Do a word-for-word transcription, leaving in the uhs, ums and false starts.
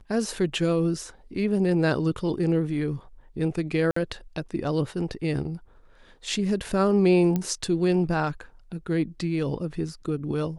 As for Joe's, even in that little interview in the garret at the Elephant Inn, she had found means to win back a great deal of his goodwill.